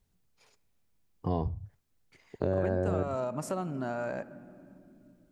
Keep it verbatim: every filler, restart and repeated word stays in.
اه. طب انت آه، مثلا